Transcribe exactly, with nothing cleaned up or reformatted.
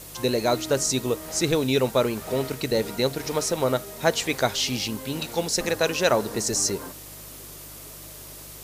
Os delegados da sigla se reuniram para o encontro que deve, dentro de uma semana, ratificar Xi Jinping como secretário-geral do P C C.